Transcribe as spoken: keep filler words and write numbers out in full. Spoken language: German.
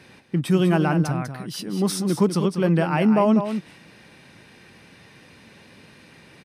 im Thüringer Landtag. Ich muss eine kurze Rückblende einbauen.